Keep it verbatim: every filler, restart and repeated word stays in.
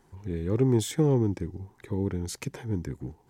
예, 여름엔 수영하면 되고 겨울에는 스키 타면 되고